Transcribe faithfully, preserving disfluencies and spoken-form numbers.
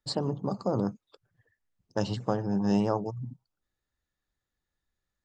Isso é muito bacana. A gente pode viver em algum.